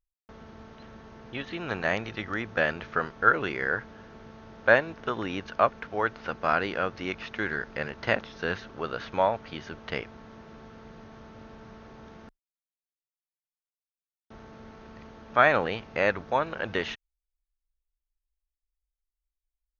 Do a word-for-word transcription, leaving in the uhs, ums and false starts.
Using the ninety degree bend from earlier, bend the leads up towards the body of the extruder and attach this with a small piece of tape. Finally, add one additional